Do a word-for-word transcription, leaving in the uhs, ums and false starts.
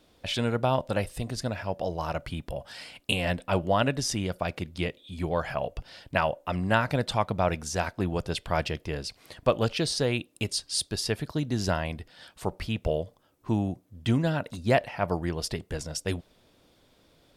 passionate about that I think is going to help a lot of people. And I wanted to see if I could get your help. Now, I'm not going to talk about exactly what this project is, but let's just say it's specifically designed for people who do not yet have a real estate business. They